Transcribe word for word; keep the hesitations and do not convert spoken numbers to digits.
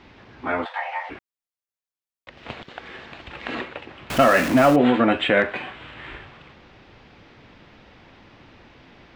All right, now what we're going to check